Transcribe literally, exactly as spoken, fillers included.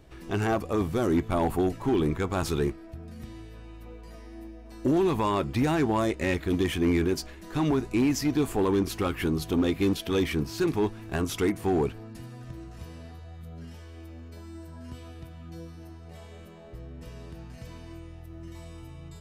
and have a very powerful cooling capacity. All of our D I Y air conditioning units come with easy to follow instructions to make installation simple and straightforward.